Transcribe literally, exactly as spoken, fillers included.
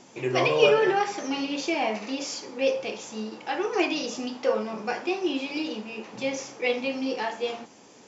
but then you know those Malaysia have this red taxi I don't know whether it's metered or not but then usually if you just randomly ask them